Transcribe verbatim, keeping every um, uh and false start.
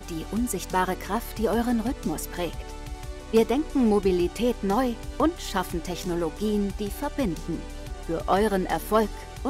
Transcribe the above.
die unsichtbare Kraft, die euren Rhythmus prägt. Wir denken Mobilität neu und schaffen Technologien, die verbinden. Für euren Erfolg